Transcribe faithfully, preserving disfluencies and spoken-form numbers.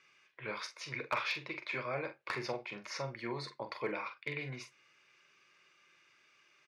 Leur style architectural présente une symbiose entre l'art hellénistique